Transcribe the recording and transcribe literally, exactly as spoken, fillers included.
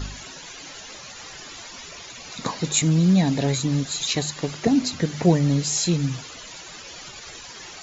Хочешь меня дразнить сейчас, как дам тебе больно и сильно.